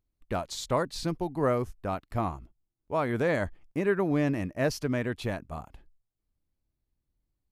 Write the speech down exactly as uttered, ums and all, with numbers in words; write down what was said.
dot start simple growth dot com. While you're there, enter to win an Estimator chatbot.